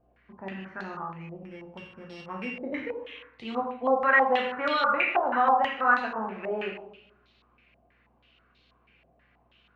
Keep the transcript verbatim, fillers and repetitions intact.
Não quero mencionar o nome dele, porque ele vai ver. Tem uma, por exemplo, tem uma bem famosa que eu acho com V.